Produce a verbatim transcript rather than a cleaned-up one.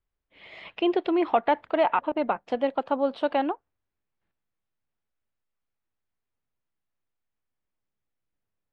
কিন্তু তুমি হঠাৎ করে আভাবে বাচ্চাদের কথা বলছো কেন?